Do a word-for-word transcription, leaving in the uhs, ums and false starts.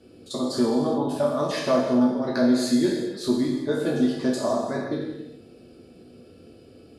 Demonstrationen und Veranstaltungen organisiert sowie Öffentlichkeitsarbeit